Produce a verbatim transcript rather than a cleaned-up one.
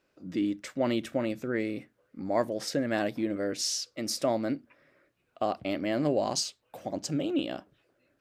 the twenty twenty-three Marvel Cinematic Universe installment, uh, Ant-Man and the Wasp: Quantumania.